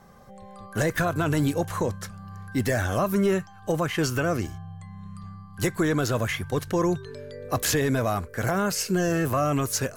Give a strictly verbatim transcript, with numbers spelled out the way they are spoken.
Lékárna není obchod, jde hlavně o vaše zdraví. Děkujeme za vaši podporu a přejeme vám krásné Vánoce